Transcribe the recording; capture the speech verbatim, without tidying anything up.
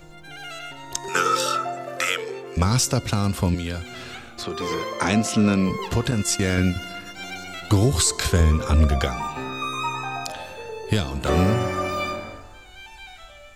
nach dem Masterplan von mir so diese einzelnen potenziellen Geruchsquellen angegangen. Ja, und dann